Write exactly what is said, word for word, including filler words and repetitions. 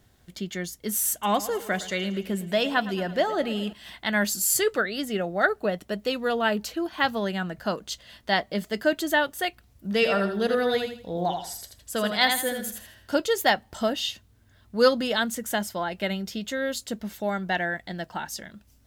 teachers is also frustrating because they have the ability and are super easy to work with, but they rely too heavily on the coach, that if the coach is out sick, they, they are, are literally, literally lost. So, so in, in essence, essence, coaches that push will be unsuccessful at getting teachers to perform better in the classroom.